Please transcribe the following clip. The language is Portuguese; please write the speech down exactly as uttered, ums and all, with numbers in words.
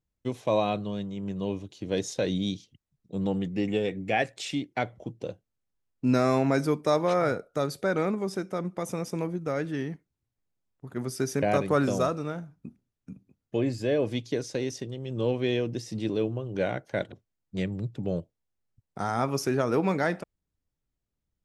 Ouviu falar no anime novo que vai sair? O nome dele é Gachi Akuta. Não, mas eu tava, tava esperando você tá me passando essa novidade aí. Porque você sempre tá Cara, então, atualizado, né? pois é, eu vi que ia sair esse anime novo e aí eu decidi ler o mangá, cara. E é muito bom. Ah, você já leu o mangá, então?